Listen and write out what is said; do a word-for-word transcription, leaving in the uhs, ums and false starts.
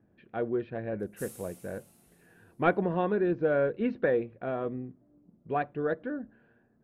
I wish I had a trick like that. Michael Muhammad is a East Bay um, black director.